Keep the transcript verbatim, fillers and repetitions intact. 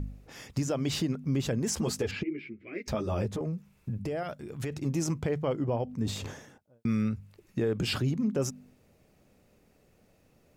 Dieser Mechanismus der chemischen Weiterleitung, der wird in diesem Paper überhaupt nicht ähm, äh, beschrieben. Das